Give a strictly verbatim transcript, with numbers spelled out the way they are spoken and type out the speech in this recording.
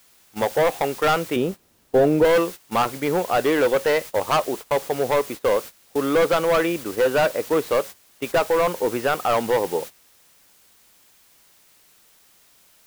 মকৰ সংক্ৰান্তি, পোংগল, মাঘ বিহু আদিৰ লগতে অহা উৎসৱসমূহৰ পিছত ষোল্ল জানুৱাৰী দুহেজাৰ একৈছত টিকাকৰণ অভিযান আৰম্ভ হ'ব।